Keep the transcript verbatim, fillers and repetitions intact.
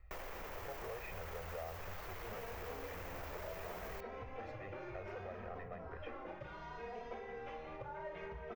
Population of Zanjan consists mostly of Chinese. They speak as the Balinali language.